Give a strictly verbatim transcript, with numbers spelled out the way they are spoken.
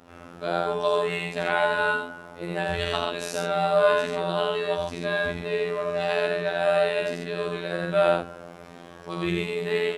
كقوله تعالى إن في خلق السماوات والأرض واختلاف الليل والنهار لآيات لأولي الألباب. وبه